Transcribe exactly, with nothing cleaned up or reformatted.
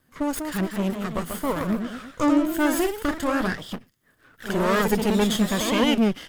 Fluors kann einen aber formen und für Sektor reichen. Fluor sind den Menschen verschollen,